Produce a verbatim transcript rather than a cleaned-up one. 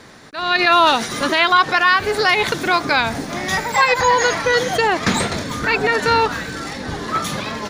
Oh joh, dat hele apparaat is leeggetrokken. vijfhonderd punten. Kijk nou toch.